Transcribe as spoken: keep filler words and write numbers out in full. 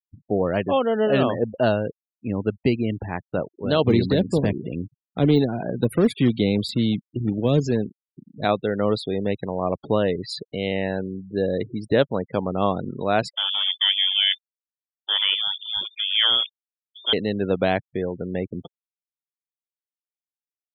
before. I just, oh no no no. Uh, you know the big impact that no, but he's definitely. Expecting. I mean, uh, the first few games he he wasn't out there noticeably making a lot of plays, and uh, he's definitely coming on. Last getting into the backfield and making.